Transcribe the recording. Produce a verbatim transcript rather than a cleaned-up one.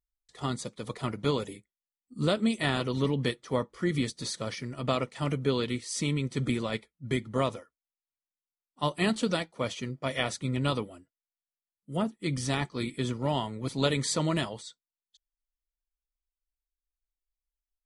concept of accountability, let me add a little bit to our previous discussion about accountability seeming to be like Big Brother. I'll answer that question by asking another one. What exactly is wrong with letting someone else